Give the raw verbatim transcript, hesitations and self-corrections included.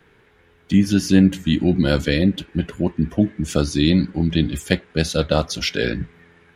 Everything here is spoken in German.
Diese sind, wie oben erwähnt, mit roten Punkten versehen, um den Effekt besser darzustellen.